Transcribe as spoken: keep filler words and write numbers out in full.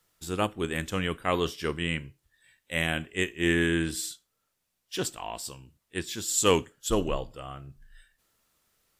it up with Antonio Carlos Jobim, and it is just awesome. It's just so so well done.